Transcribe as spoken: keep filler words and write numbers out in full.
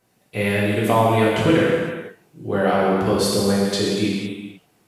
And you can follow me on Twitter, where I will post a link to each